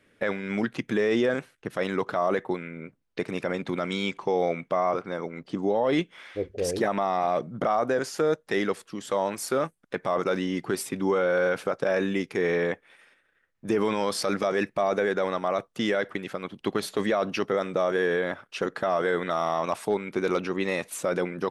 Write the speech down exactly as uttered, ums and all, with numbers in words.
È un multiplayer che fai in locale con tecnicamente un amico, un partner, un chi vuoi, Ok, che si chiama Brothers, Tale of Two Sons, e parla di questi due fratelli che devono salvare il padre da una malattia e quindi fanno tutto questo viaggio per andare a cercare una, una fonte della giovinezza ed è un gioco